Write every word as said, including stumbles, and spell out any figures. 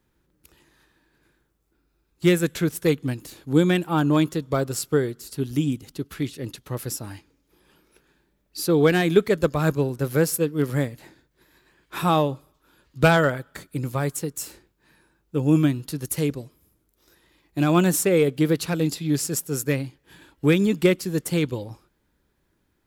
Here's a truth statement. Women are anointed by the Spirit to lead, to preach, and to prophesy. So when I look at the Bible, the verse that we've read, how Barak invited the woman to the table. And I want to say, I give a challenge to you sisters there. When you get to the table,